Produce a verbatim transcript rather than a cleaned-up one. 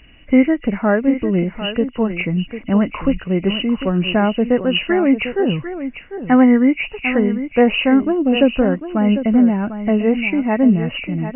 Peter could hardly Peter believe his good fortune, and went quickly to see for himself if it was really true. And when he reached the tree, there certainly was a bird flying in and out as if she had a nest in it.